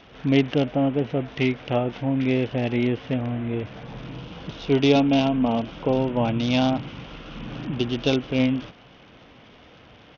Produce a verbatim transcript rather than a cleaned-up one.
उम्मीद करता हूँ कि सब ठीक ठाक होंगे, खैरियत से होंगे। इस वीडियो में हम आपको वानिया डिजिटल प्रिंट